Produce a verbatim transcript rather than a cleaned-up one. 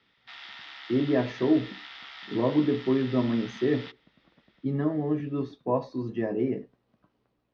Ele achou, logo depois do amanhecer, e não longe dos poços de areia